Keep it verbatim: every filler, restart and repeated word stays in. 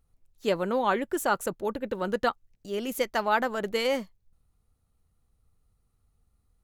எவனோ அழுக்கு சாக்ஸ போட்டுக்கிட்டு வந்துட்டான். எலி செத்த வாட வருதே.